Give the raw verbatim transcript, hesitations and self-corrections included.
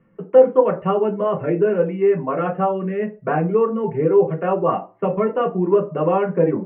સત્તરસો અઠ્ઠાવનમાં હૈદર અલીએ મરાઠાઓને બેંગ્લોરનો ઘેરો હટાવવા સફળતાપૂર્વક દબાણ કર્યું.